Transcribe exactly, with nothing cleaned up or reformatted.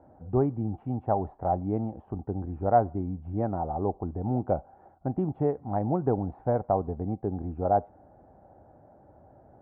Doi din cinci australieni sunt îngrijorați de igiena la locul de muncă, în timp ce mai mult de un sfert au devenit îngrijorați